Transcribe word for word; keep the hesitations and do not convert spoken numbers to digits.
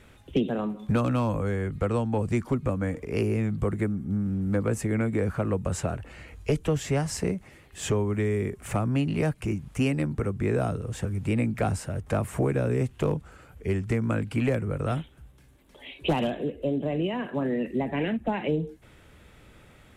Sí, perdón. No, no, eh, perdón vos, discúlpame, eh, porque me parece que no hay que dejarlo pasar. Esto se hace sobre familias que tienen propiedad, o sea, que tienen casa. Está fuera de esto el tema alquiler, ¿verdad? Claro, en realidad, bueno, la canasta es